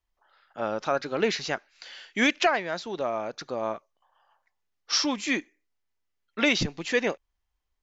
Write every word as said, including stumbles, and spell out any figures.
呃它的这个类实现。由于占元素的这个数据类型不确定，